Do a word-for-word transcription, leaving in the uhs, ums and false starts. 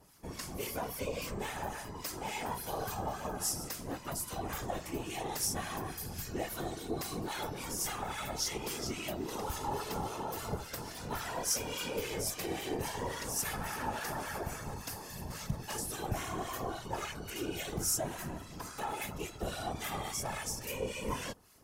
Viva a vida, é a voz da pastora da criança, levando uma mensagem de amor, paz e esperança. Pastoral da criança, para que todas as crianças